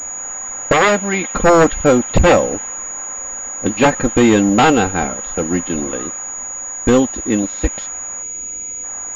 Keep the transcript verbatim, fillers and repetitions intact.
Barbary Court Hotel, a Jacobean manor house originally, built in six